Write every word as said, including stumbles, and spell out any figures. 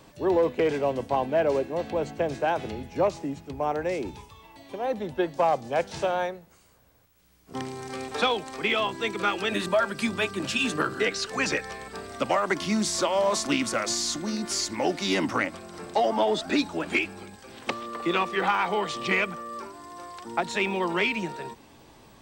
We're located on the Palmetto at Northwest tenth Avenue, just east of Modern Age. Can I be Big Bob next time? So, what do y'all think about Wendy's barbecue bacon cheeseburger? Exquisite. The barbecue sauce leaves a sweet, smoky imprint. Almost piquant. Get off your high horse, Jeb. I'd say more radiant than